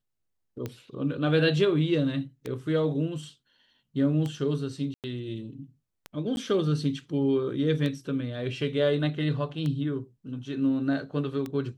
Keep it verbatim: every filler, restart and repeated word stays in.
Eu, eu- na verdade, eu ia, né? Eu fui a alguns, em alguns shows, assim, de... Alguns shows, assim, tipo, e eventos também. Aí eu cheguei aí naquele Rock in Rio, no, dia- no, né, quando veio o Coldplay.